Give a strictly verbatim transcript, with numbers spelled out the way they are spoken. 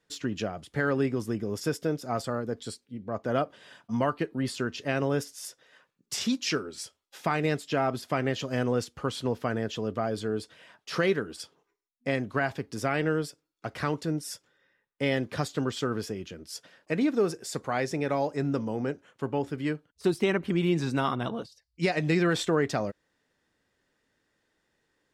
street jobs, paralegals, legal assistants. Ah, sorry, that just, you brought that up. Market research analysts, teachers, finance jobs, financial analysts, personal financial advisors, traders, and graphic designers, accountants, and customer service agents. Any of those surprising at all in the moment for both of you? So stand-up comedians is not on that list. Yeah, and neither is storyteller.